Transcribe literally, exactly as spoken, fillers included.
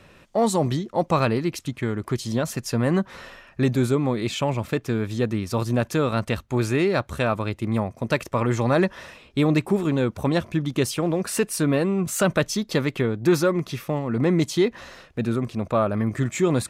En Zambie, en parallèle, explique le quotidien cette semaine, les deux hommes échangent en fait via des ordinateurs interposés après avoir été mis en contact par le journal. Et on découvre une première publication donc cette semaine, sympathique, avec deux hommes qui font le même métier, mais deux hommes qui n'ont pas la même culture, ne se